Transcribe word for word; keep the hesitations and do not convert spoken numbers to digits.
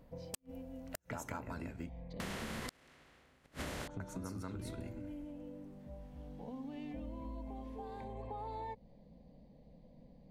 Es gab mal den Weg, zusammen zusammenzulegen.